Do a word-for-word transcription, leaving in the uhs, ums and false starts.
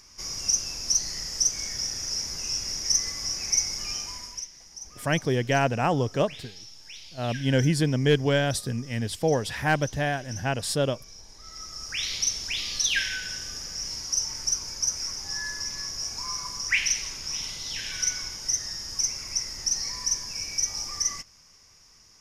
Frankly, a guy that I look up to. Um, you know, he's in the Midwest, and, and as far as habitat and how to set up.